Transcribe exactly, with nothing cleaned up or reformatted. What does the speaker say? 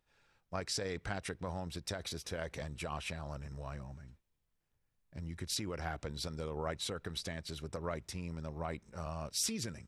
like, say, Patrick Mahomes at Texas Tech and Josh Allen in Wyoming. And you could see what happens under the right circumstances with the right team and the right uh, seasoning.